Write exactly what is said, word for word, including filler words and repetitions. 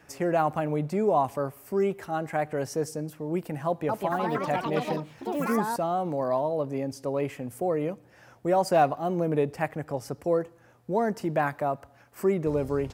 Here at Alpine, we do offer free contractor assistance where we can help you help find you a technician to do, do some or all of the installation for you. We also have unlimited technical support, warranty backup, free delivery,